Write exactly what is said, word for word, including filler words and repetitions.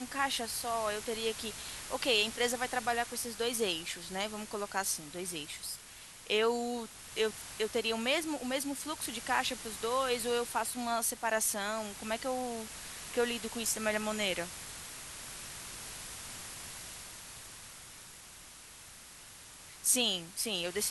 um caixa só, eu teria que... Ok, a empresa vai trabalhar com esses dois eixos, né? Vamos colocar assim, dois eixos. Eu, eu, eu teria o mesmo, o mesmo fluxo de caixa para os dois, ou eu faço uma separação? Como é que eu, que eu lido com isso da melhor maneira? Sim, sim, eu